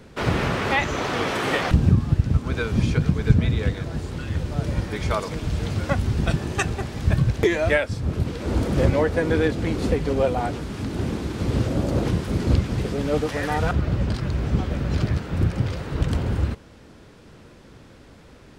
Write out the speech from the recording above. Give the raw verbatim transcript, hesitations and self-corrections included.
Okay. I'm with a with a media again. Big shuttle. Yeah. Yes. The north end of this beach, they do a lot. Because they know that we're not up.